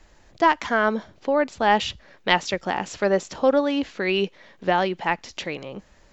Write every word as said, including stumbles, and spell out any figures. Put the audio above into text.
dot com forward slash masterclass for this totally free value-packed training.